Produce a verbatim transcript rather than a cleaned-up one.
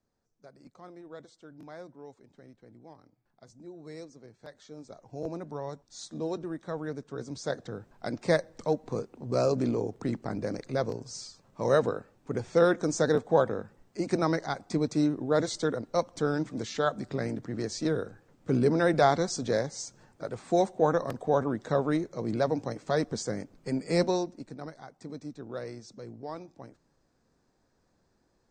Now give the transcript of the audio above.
that the economy registered mild growth in twenty twenty-one, as new waves of infections at home and abroad slowed the recovery of the tourism sector and kept output well below pre-pandemic levels. However, for the third consecutive quarter, economic activity registered an upturn from the sharp decline the previous year. Preliminary data suggests that the fourth quarter-on-quarter recovery of eleven point five percent enabled economic activity to rise by one point